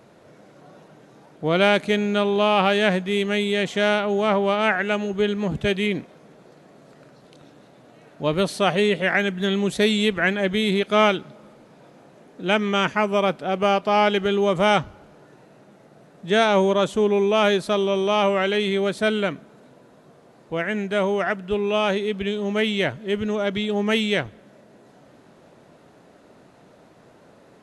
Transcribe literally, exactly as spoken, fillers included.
ولكن الله يهدي من يشاء وهو أعلم بالمهتدين. وفي الصحيح عن ابن المسيب عن أبيه قال: لما حضرت أبا طالب الوفاة جاءه رسول الله صلى الله عليه وسلم وعنده عبد الله ابن أمية ابن أبي أمية،